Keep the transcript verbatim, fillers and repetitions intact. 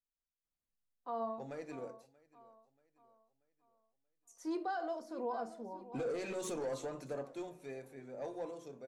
اه. هما ايه دلوقتي؟ سيبا، الأقصر وأسوان. لا، ايه الاقصر واسوان؟ انت ضربتهم في في اول اقصر.